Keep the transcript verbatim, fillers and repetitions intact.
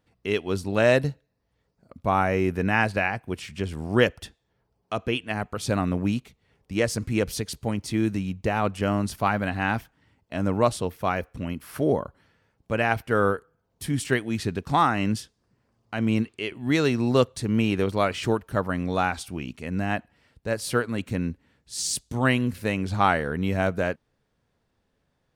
It was led by the NASDAQ, which just ripped up eight point five percent on the week. The S and P up six point two, the Dow Jones five point five, and the Russell five point four. But after two straight weeks of declines, I mean, it really looked to me, there was a lot of short covering last week, and that that certainly can spring things higher. And you have that